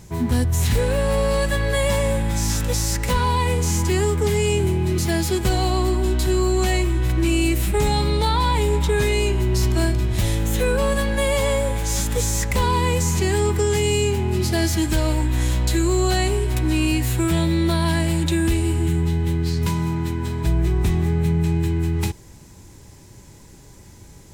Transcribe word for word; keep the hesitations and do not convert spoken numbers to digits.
But through the mist, the sky still gleams, as though to wake me from my dreams. But through the mist, the sky still gleams, as though to wake me from my dreams.